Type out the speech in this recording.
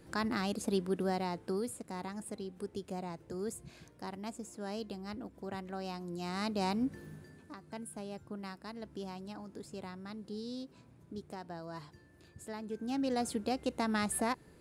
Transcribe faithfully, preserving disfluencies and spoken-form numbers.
kan air seribu dua ratus, sekarang seribu tiga ratus, karena sesuai dengan ukuran loyangnya, dan akan saya gunakan lebihannya untuk siraman di mika bawah. Selanjutnya bila sudah kita masak,